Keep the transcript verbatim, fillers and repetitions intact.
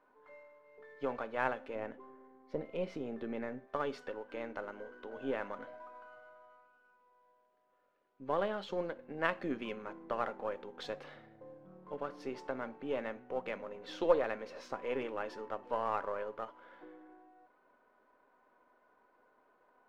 jonka jälkeen sen esiintyminen taistelukentällä muuttuu hieman. Valeasun näkyvimmät tarkoitukset ovat siis tämän pienen Pokemonin suojelemisessa erilaisilta vaaroilta.